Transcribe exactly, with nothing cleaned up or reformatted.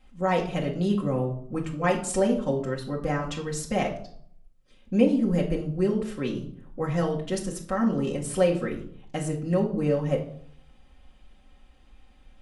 Wright had a Negro which white slaveholders were bound to respect. Many who had been willed free were held just as firmly in slavery as if no will had